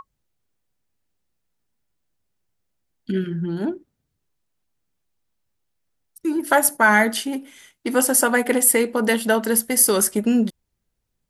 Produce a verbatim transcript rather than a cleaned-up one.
Uhum. Sim, faz parte. E você só vai crescer e poder ajudar outras pessoas que um